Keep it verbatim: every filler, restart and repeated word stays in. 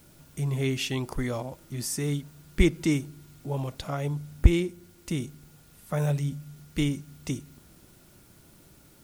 in Haitian Creole. You say pété. One more time, pété. Finally, pété.